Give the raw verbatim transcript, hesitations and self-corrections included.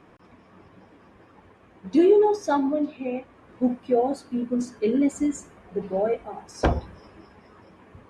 Do you know someone here who cures people's illnesses? The boy asked.